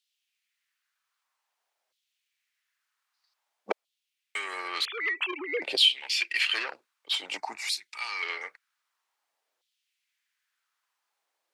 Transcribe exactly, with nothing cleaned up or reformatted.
Heu, c'est questionnement, c'est effrayant parce que du coup, tu sais pas, heu